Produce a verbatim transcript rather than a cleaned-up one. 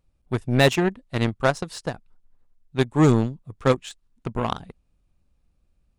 With measured and impressive step, the groom approached the bride.